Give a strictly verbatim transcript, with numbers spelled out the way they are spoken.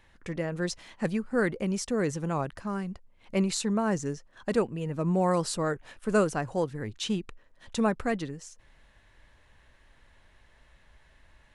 Doctor Danvers, have you heard any stories of an odd kind? Any surmises? I don't mean of a moral sort, for those I hold very cheap. To my prejudice.